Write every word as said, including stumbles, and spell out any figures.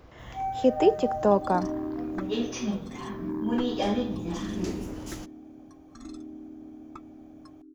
Хиты ТикТока.